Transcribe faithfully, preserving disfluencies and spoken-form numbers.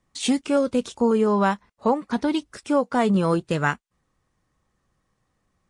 宗教的効用は、本カトリック教会においては、